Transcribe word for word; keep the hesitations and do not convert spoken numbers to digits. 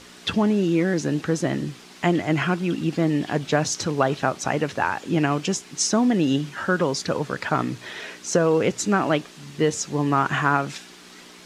twenty years in prison. And and how do you even adjust to life outside of that? You know, just so many hurdles to overcome. So it's not like this will not have